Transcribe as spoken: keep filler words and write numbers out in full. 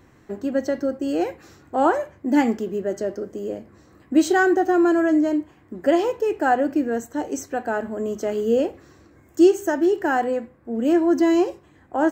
की बचत होती है और धन की भी बचत होती है। विश्राम तथा मनोरंजन, ग्रह के कार्यों की व्यवस्था इस प्रकार होनी चाहिए कि सभी कार्य पूरे हो जाएं और